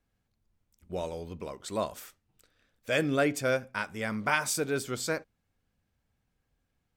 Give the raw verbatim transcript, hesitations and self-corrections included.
while all the blokes laugh. Then later, at the ambassador's reception,